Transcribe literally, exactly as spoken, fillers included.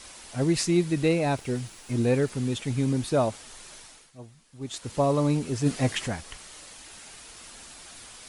I received the day after a letter from Mister Hume himself, of which the following is an extract.